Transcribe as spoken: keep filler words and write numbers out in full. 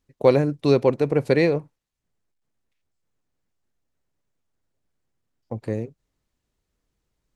¿Cuál es el- tu deporte preferido? Ok.